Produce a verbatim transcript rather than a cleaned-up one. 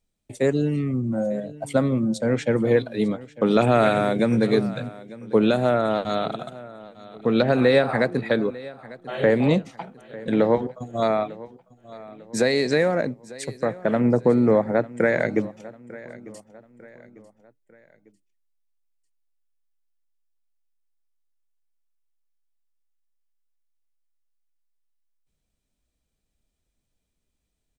فيلم آه، افلام سمير وشهير وبهير القديمه كلها جامده جدا. كلها كلها اللي هي الحاجات الحلوه. فاهمني؟ اللي هو زي زي ورقه شفرة، الكلام ده كله حاجات رايقه جدا.